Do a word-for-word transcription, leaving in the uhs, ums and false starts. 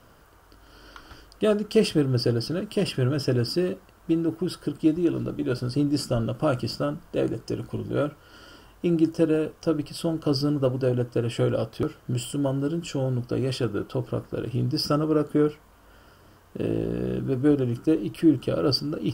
Geldik Keşmir meselesine. Keşmir meselesi bin dokuz yüz kırk yedi yılında biliyorsunuz Hindistan'la Pakistan devletleri kuruluyor. İngiltere tabii ki son kazığını da bu devletlere şöyle atıyor. Müslümanların çoğunlukta yaşadığı toprakları Hindistan'a bırakıyor. Ee, ve böylelikle iki ülke arasında